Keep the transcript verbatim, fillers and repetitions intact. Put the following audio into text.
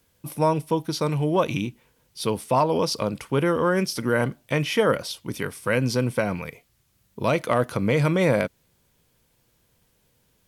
Long focus on Hawaii, so follow us on Twitter or Instagram and share us with your friends and family. Like our Kamehameha